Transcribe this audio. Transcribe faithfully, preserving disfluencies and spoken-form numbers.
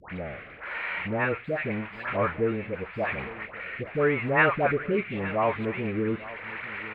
No. Nanoseconds are billions of a second. The phrase nanofabrication involves making really